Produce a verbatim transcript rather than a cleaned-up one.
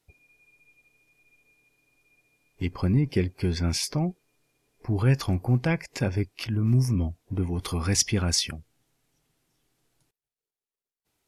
Et prenez quelques instants pour être en contact avec le mouvement de votre respiration.